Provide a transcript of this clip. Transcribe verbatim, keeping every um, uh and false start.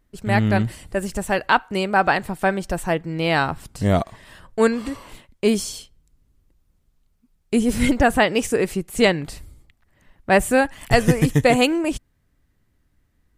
Ich merke mhm. dann, dass ich das halt abnehme, aber einfach, weil mich das halt nervt. Ja. Und ich, ich finde das halt nicht so effizient. Weißt du? Also ich behänge mich